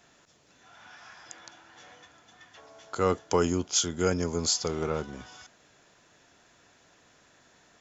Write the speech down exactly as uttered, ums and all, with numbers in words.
как поют цыгане в инстаграме